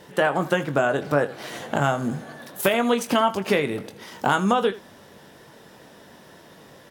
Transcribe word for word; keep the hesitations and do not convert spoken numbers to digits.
that one, think about it. But um, family's complicated. Uh, mother...